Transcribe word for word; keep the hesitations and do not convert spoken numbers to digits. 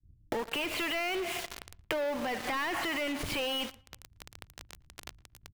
okay students, તો બધા સ્ટુડન્ટ્સે